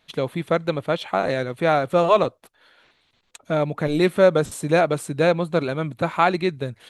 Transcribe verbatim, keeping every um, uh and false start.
مش لو في فرده ما فيهاش حق، يعني لو فيها فيها غلط آه، مكلفه، بس لا، بس ده مصدر الامان بتاعها عالي جدا.